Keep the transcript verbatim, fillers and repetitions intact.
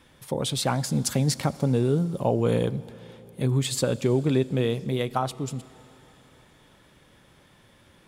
får så chancen i en træningskamp dernede, og øh, jeg kan huske, at jeg sad og jokede lidt med, med Erik Rasmussen.